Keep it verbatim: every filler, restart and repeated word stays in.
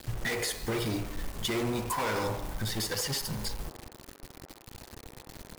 ex-Brickie Jamie Coyle as his assistant.